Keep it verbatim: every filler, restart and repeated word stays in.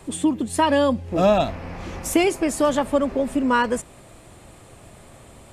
o surto de sarampo. Ah. Seis pessoas já foram confirmadas